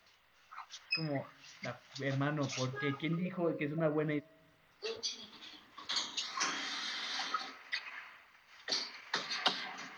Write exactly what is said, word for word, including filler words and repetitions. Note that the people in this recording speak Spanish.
Como, hermano, ¿por qué? ¿Quién dijo que es una buena idea?